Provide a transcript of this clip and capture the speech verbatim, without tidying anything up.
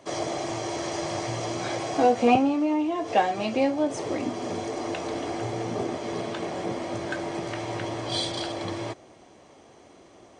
Okay, maybe I have gotten maybe a whispering.